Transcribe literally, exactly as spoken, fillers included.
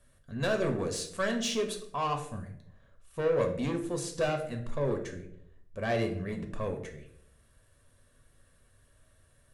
Another was Friendship's Offering, full of beautiful stuff and poetry, but I didn't read the poetry.